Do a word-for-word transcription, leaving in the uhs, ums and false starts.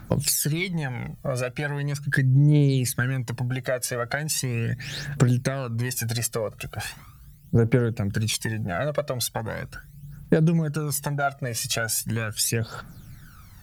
В среднем за первые несколько дней с момента публикации вакансии прилетало двести-триста откликов. За первые там три-четыре дня. Она потом спадает. Я думаю, это стандартно сейчас для всех